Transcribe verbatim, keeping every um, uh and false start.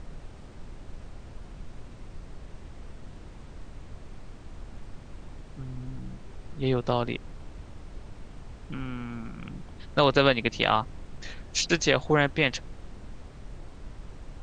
嗯，也有道理。嗯，那我再问你个题啊，世界忽然变成